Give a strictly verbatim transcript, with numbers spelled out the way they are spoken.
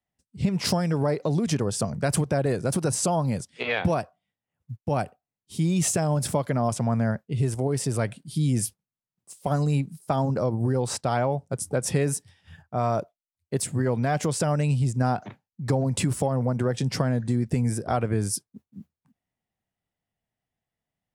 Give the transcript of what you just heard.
him trying to write a luchador song. That's what that is. That's what that song is. Yeah. But, but he sounds fucking awesome on there. His voice is like, he's finally found a real style. That's, that's his, uh, it's real natural sounding. He's not going too far in one direction, trying to do things out of his